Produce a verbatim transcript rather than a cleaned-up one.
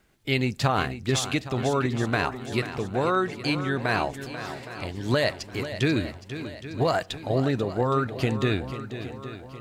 Anytime. Anytime. Just get the word in your mouth. Get the word in your mouth and let it do what only the word can do.